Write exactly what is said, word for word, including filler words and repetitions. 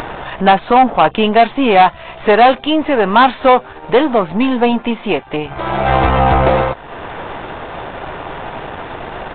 Nazón Joaquín García será el quince de marzo del dos mil veintisiete.